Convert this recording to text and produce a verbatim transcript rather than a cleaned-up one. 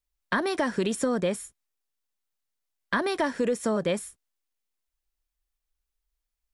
雨が降りそうです。雨が降るそうです。